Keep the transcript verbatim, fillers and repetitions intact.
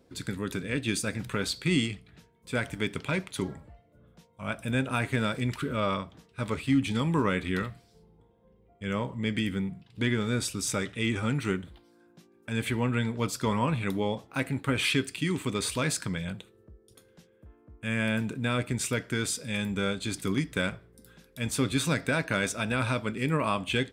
to converted edges, I can press P to activate the pipe tool. All right, and then I can uh, uh, have a huge number right here. You know, maybe even bigger than this. Let's say like eight hundred. And if you're wondering what's going on here, well, I can press Shift Q for the slice command. And now I can select this and uh, just delete that. And so just like that, guys, I now have an inner object